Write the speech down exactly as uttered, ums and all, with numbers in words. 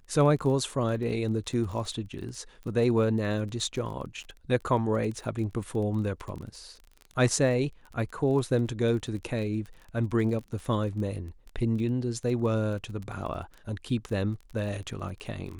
So I caused Friday and the two hostages, for they were now discharged, their comrades having performed their promise. I say, I caused them to go to the cave and bring up the five men, pinioned as they were, to the bower, and keep them there till I came.